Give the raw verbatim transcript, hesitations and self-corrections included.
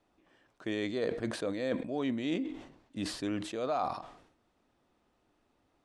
그에게 백성의 모임이 있을지어다.